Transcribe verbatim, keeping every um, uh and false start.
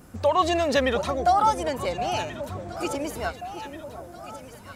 떨어지는 재미로 타고 떨어지는 재미? 그게 재밌으면